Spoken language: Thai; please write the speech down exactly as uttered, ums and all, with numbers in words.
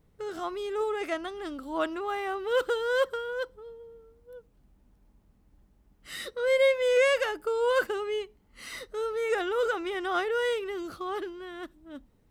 คือเขามีลูกด้วยกันตั้งหนึ่งคนด้วยอะมึงไม่ได้มีแค่กับกูเขามีมีกับลูกกับเมียน้อยด้วยอีกหนึ่งคนนะ